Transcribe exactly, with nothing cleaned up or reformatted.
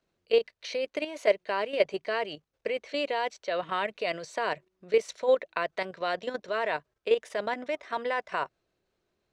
एक क्षेत्रीय सरकारी अधिकारी, पृथ्वीराज चव्हाण के अनुसार, विस्फोट आतंकवादियों द्वारा एक समन्वित हमला था।